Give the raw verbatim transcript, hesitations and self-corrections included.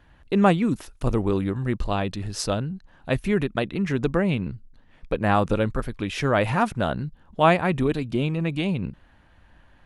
"In my youth," Father William replied to his son, "I feared it might injure the brain. But now that I'm perfectly sure I have none, why, I do it again and again."